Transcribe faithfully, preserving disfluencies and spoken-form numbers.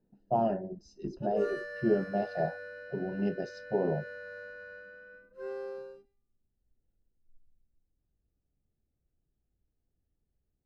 Science is made of pure matter. It will never spoil.